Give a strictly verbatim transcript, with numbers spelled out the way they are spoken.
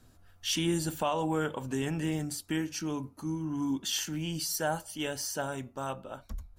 She is a follower of the Indian spiritual guru Sri Sathya Sai Baba.